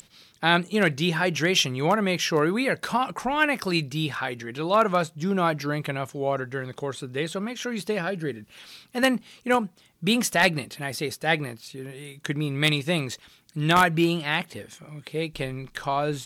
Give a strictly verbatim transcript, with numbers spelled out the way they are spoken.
Um, you know, dehydration. You want to make sure we are co- chronically dehydrated. A lot of us do not drink enough water during the course of the day, so make sure you stay hydrated. And then, you know, being stagnant, and I say stagnant, it could mean many things. Not being active, okay, can cause